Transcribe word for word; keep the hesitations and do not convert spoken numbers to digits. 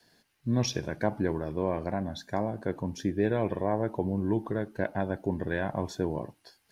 No sé de cap llaurador a gran escala que considere el rave com un lucre que ha de conrear al seu hort.